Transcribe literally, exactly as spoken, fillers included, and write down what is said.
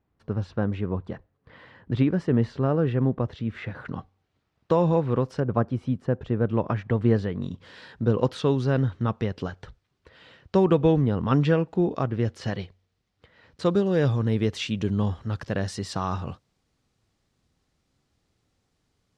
ve svém životě. Dříve si myslel, že mu patří všechno. Toho v roce dva tisíce přivedlo až do vězení. Byl odsouzen na pět let. Tou dobou měl manželku a dvě dcery. Co bylo jeho největší dno, na které si sáhl?